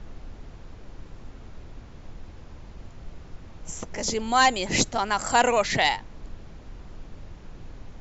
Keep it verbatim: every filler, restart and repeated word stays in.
скажи маме что она хорошая